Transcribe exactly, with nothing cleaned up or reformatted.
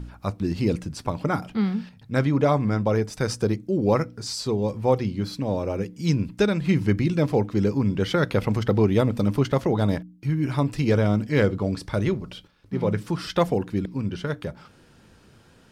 att bli heltidspensionär. Mm. När vi gjorde användbarhetstester i år så var det ju snarare inte den huvudbilden folk ville undersöka från första början, utan den första frågan är hur hanterar jag en övergångsperiod? Det var det första folk ville undersöka.